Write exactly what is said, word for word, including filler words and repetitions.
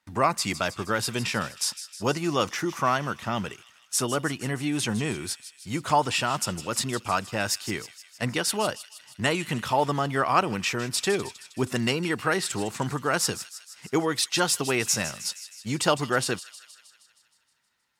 Brought to you by Progressive Insurance. Whether you love true crime or comedy, celebrity interviews or news, you call the shots on what's in your podcast queue. And guess what? Now you can call them on your auto insurance too with the Name Your Price tool from Progressive. It works just the way it sounds. You tell Progressive...